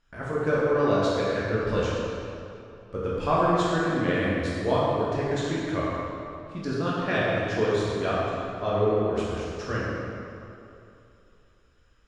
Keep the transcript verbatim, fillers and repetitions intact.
Africa or Alaska at their pleasure. But the poverty-stricken man must walk or take a streetcar. He does not have the choice of yacht, auto, or special train.